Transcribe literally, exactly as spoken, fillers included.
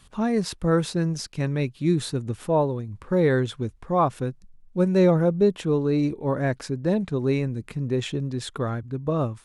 Pious persons can make use of the following prayers with profit when they are habitually or accidentally in the condition described above.